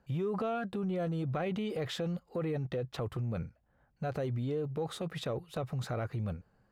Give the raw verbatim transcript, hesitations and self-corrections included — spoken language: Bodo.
युगआ दुनियानि बायदि एक्शन-ओरिएन्टेड सावथुनमोन, नाथाय बियो बक्स अफिसाव जाफुंसाराखैमोन।